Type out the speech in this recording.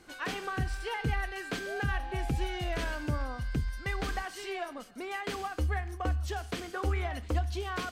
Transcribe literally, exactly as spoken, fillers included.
I'm Australian is not the same. Me woulda shame. Me and you a friend, but trust me the way you can't